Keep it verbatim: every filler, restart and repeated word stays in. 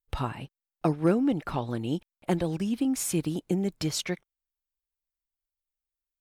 Pi, a Roman colony and a leading city in the district